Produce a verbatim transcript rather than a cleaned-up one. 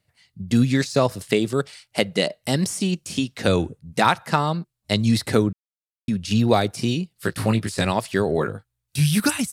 Do yourself a favor, head to m c t co dot com and use code G Y T for twenty percent off your order. Do you guys